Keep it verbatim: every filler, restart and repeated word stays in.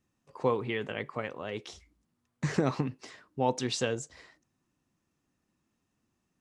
quote here that I quite like. um, Walter says,